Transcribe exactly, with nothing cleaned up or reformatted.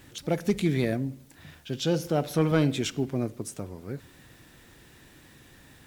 Z praktyki wiem, że często absolwenci szkół ponadpodstawowych